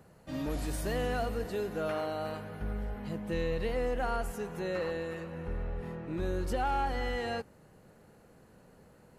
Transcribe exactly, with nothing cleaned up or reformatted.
मुझसे अब जुदा है तेरे रास्ते, मिल जाए